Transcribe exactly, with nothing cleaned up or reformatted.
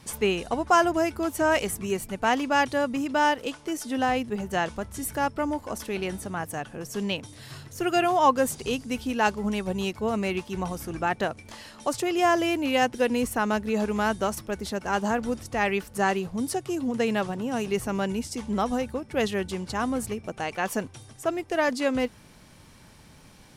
अब पालो भएको छ एसबीएस नेपालीबाट बिहीबार एकतीस जुलाई दुई हजार पच्चीस का प्रमुख अस्ट्रेलियन समाचारहरू सुन्ने। सुरु गरौं अगस्त एक देखि लागू हुने भनिएको अमेरिकी महसुलबाट। अस्ट्रेलियाले निर्यात गर्ने सामग्रीहरूमा दस प्रतिशत आधारभूत ट्यारिफ जारी हुन्छ कि हुँदैन भनी अहिलेसम्म निश्चित नभएको ट्रेजरर जिम च्यामर्सले बताएका छन्। संयुक्त राज्य